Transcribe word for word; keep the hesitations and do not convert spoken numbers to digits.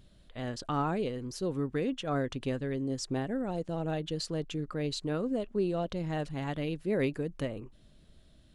As I and Silverbridge are together in this matter, I thought I'd just let your grace know that we ought to have had a very good thing.